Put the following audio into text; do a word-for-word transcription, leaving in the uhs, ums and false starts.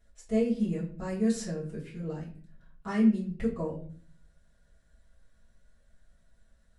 Stay here by yourself if you like. I mean to go.